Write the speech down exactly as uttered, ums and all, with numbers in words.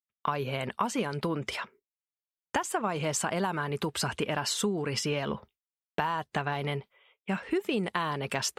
Aiheen asiantuntija. Tässä vaiheessa elämääni tupsahti eräs suuri sielu, päättäväinen ja hyvin äänekäs